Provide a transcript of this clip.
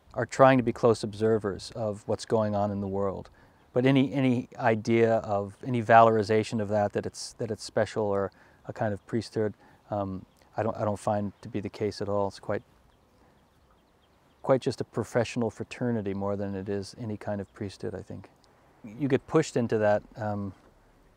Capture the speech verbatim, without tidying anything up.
are trying to be close observers of what's going on in the world. But any, any idea of, any valorization of that, that it's, that it's special or a kind of priesthood, um, I don't, I don't find to be the case at all. It's quite, quite just a professional fraternity more than it is any kind of priesthood, I think. You get pushed into that um,